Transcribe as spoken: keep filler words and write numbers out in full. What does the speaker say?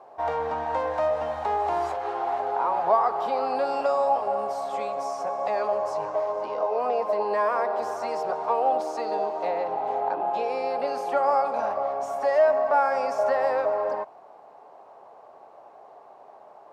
I'm walking alone, the streets are empty. The only thing I can see is my own silhouette. I'm getting stronger, step by step.